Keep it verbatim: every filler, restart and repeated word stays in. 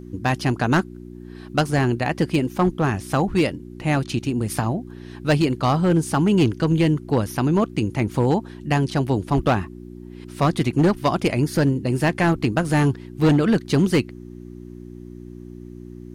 ba trăm ca mắc. Bắc Giang đã thực hiện phong tỏa sáu huyện theo chỉ thị mười sáu và hiện có hơn sáu mươi nghìn công nhân của sáu mươi mốt tỉnh, thành phố đang trong vùng phong tỏa. Phó Chủ tịch nước Võ Thị Ánh Xuân đánh giá cao tỉnh Bắc Giang vừa nỗ lực chống dịch,